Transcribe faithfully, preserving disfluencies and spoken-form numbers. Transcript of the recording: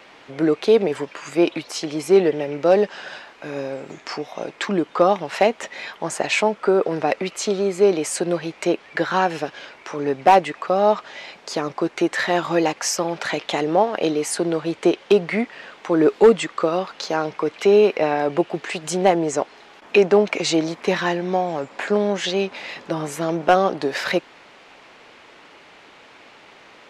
bloqué, mais vous pouvez utiliser le même bol euh, pour tout le corps en fait, en sachant qu'on va utiliser les sonorités graves pour le bas du corps, qui a un côté très relaxant, très calmant, et les sonorités aiguës pour le haut du corps, qui a un côté euh, beaucoup plus dynamisant. Et donc j'ai littéralement plongé dans un bain de fréquence